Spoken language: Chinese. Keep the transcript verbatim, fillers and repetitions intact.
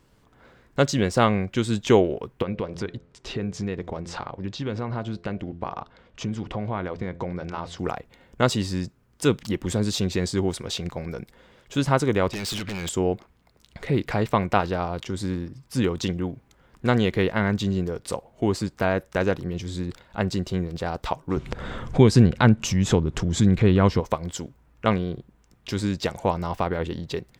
那基本上就是就我短短这一天之内的观察，我觉得基本上他就是单独把群组通话聊天的功能拉出来。那其实这也不算是新鲜事或什么新功能，就是他这个聊天室就变成说可以开放大家就是自由进入，那你也可以安安静静的走，或者是待待在里面就是安静听人家讨论，或者是你按举手的图示，你可以要求房主让你就是讲话，然后发表一些意见，